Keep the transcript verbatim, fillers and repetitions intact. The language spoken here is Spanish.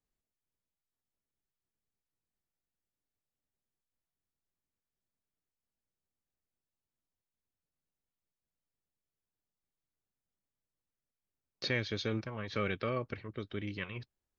Sí, ese es el tema. Y sobre todo, por ejemplo, tú eres guionista.